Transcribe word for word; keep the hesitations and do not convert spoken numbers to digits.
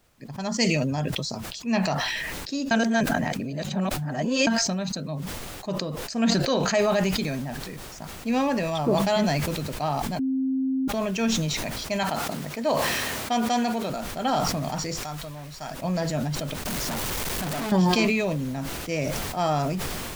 話せるようになるとさ、なんか聞いたらなんだね、みんなその何なくその人のことその人と会話ができるようになるというかさ、今まではわからないこととか、なんかその上司にしか聞けなかったんだけど、簡単なことだったらそのアシスタントのさ同じような人とかにさなんか聞けるようになって、ああ